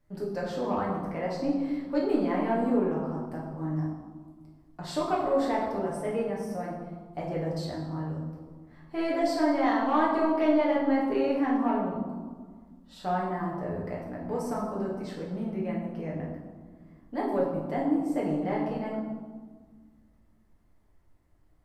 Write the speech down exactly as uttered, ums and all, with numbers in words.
tudtak soha annyit keresni, hogy mindnyájan jól lakhattak volna. A sok apróságtól a szegényasszony egyebet sem hallott. Édesanyám, adjon kenyeret, mert éhen halunk! Sajnálta őket, meg bosszankodott is, hogy mindig enni kérnek. Nem volt mit tenni szegény lelkének,